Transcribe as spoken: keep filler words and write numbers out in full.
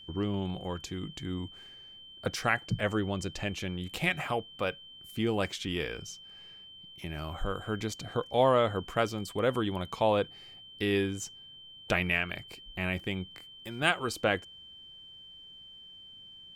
room or to to attract everyone's attention, you can't help but feel like she is. You know, her her just her aura, her presence, whatever you want to call it, is dynamic. And I think in that respect,